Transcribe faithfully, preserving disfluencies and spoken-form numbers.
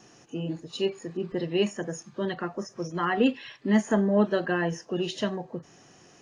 in začeti saditi drevesa, da smo to nekako spoznali, ne samo, da ga izkoriščamo kot